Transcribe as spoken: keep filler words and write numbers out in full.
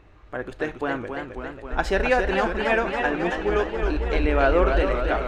para que ustedes puedan ver. Hacia arriba tenemos primero al músculo elevador del escapo.